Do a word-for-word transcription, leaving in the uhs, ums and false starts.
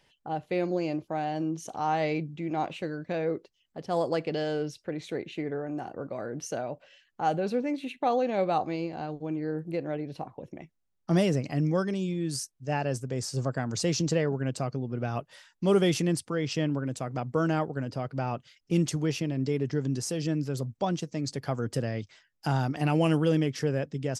uh, family and friends. I do not sugarcoat. I tell it like it is, pretty straight shooter in that regard. So uh, those are things you should probably know about me uh, when you're getting ready to talk with me. Amazing. And we're going to use that as the basis of our conversation today. We're going to talk a little bit about motivation, inspiration. We're going to talk about burnout. We're going to talk about intuition and data-driven decisions. There's a bunch of things to cover today. Um, and I want to really make sure that the guests